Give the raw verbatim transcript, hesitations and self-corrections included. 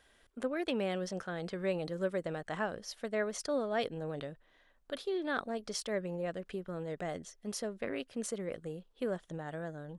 The worthy man was inclined to ring and deliver them at the house, for there was still a light in the window, but he did not like disturbing the other people in their beds, and so very considerately he left the matter alone.